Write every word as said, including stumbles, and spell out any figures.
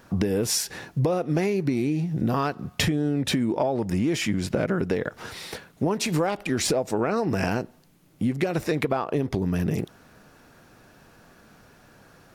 this, but maybe not tuned to all of the issues that are there. Once you've wrapped yourself around that, you've got to think about implementing.